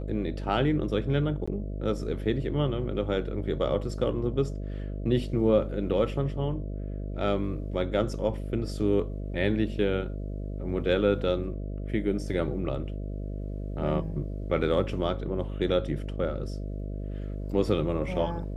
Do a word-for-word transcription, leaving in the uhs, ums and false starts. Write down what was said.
in Italien und solchen Ländern gucken. Das empfehle ich immer, ne? Wenn du halt irgendwie bei Autoscout und so bist. Nicht nur in Deutschland schauen, ähm, weil ganz oft findest du ähnliche Modelle dann viel günstiger im Umland. Ähm, weil der deutsche Markt immer noch relativ teuer ist. Muss halt immer noch schauen. Ja.